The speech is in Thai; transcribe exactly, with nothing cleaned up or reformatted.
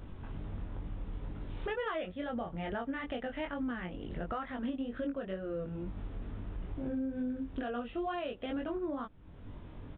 ไม่เป็นไรอย่างที่เราบอกไงรอบหน้าแกก็แค่เอาใหม่แล้วก็ทำให้ดีขึ้นกว่าเดิมอืมเดี๋ยวเราช่วยแกไม่ต้องห่วง